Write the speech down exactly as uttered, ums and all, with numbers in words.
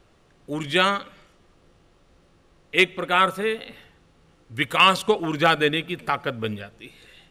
ऊर्जा एक प्रकार से विकास को ऊर्जा देने की ताकत बन जाती है।